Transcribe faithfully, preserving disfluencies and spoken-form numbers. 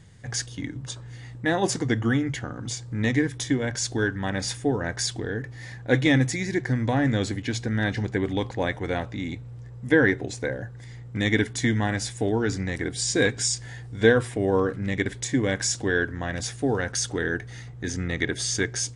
x cubed. Now let's look at the green terms, negative two x squared minus four x squared. Again, it's easy to combine those if you just imagine what they would look like without the variables there. Negative two minus four is negative six, therefore negative two x squared minus four x squared is negative six